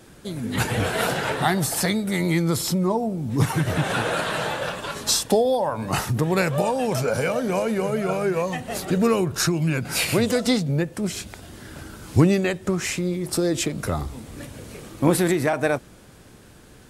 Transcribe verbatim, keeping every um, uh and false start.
I'm thinking in the snow. Storm, to bude bouře, jo, jo, jo, jo, jo. Ti budou čumět. Oni totiž netuší. Oni netuší, co je čeká. Musím říct, já teda